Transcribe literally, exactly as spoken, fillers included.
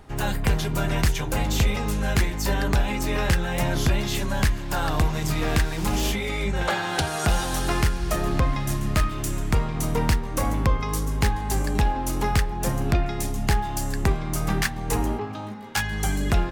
Ах, как же понять, в чем причина? Ведь она идеальная женщина, а он идеальный мужчина.